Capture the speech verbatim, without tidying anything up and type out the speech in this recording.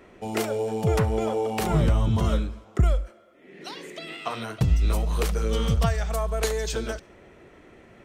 Oh ja man, أنا نو خذ طايح رابريش